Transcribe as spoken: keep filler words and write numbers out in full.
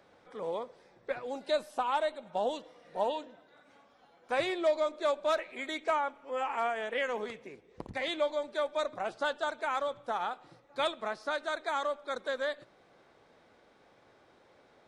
उनके सारे बहुत बहुत कई लोगों के ऊपर ईडी का रेड हुई थी, कई लोगों के ऊपर भ्रष्टाचार का आरोप था। कल भ्रष्टाचार का आरोप करते थे।